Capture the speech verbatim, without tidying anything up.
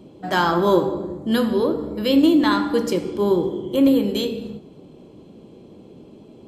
बताओ నువ్వు విని నాకు చెప్పు. In Hindi,